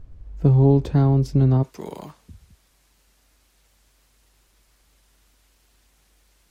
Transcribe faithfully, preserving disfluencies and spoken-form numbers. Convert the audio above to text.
The whole town's in an uproar.